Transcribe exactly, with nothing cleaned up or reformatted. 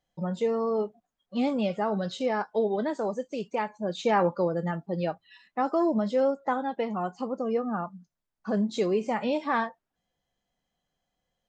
我们就因为你也知道我们去啊，我、我那时候我是自己驾车去啊，我跟我的男朋友，然后过后我们就到那边哈，差不多用了很久一下，因为他